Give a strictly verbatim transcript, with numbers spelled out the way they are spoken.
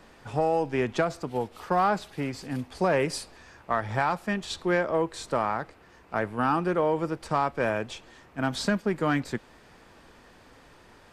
Hold the adjustable cross piece in place. Our half-inch square oak stock, I've rounded over the top edge, and I'm simply going to